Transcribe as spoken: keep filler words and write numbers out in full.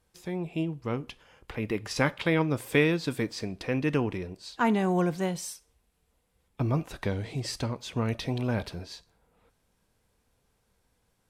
Everything he wrote played exactly on the fears of its intended audience. I know all of this. A month ago he starts writing letters.